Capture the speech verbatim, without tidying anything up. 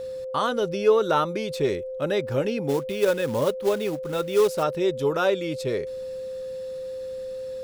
આ નદીઓ લાંબી છે અને ઘણી મોટી અને મહત્ત્વની ઉપનદીઓ સાથે જોડાયેલી છે.